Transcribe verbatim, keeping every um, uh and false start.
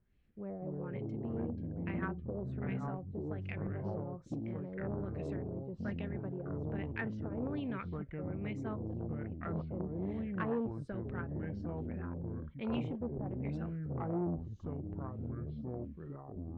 where I wanted to be. I have goals for myself just like everybody else, and I want to look a certain way just like everybody else, but I'm finally not comparing myself to the perfection. I am so proud of myself for that, and you should be proud of yourself. I am so proud of myself for that.